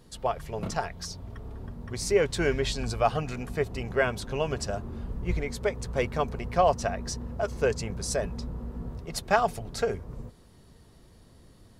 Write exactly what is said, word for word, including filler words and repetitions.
spiteful on tax. With C O two emissions of one hundred fifteen grams per kilometre, you can expect to pay company car tax at thirteen percent. It's powerful too.